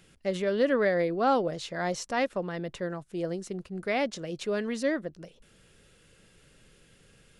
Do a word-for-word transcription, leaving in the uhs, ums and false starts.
As your literary well-wisher, I stifle my maternal feelings and congratulate you unreservedly.